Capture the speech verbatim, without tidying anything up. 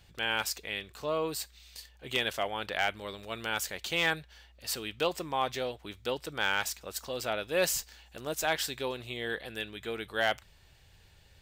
mask and close. Again, if I wanted to add more than one mask, I can. So we've built the module, we've built the mask. Let's close out of this, and let's actually go in here, and then we go to grab